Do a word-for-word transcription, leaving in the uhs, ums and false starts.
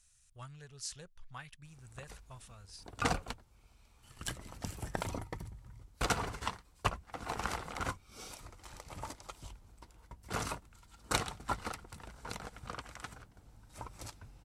One little slip might be the death of us.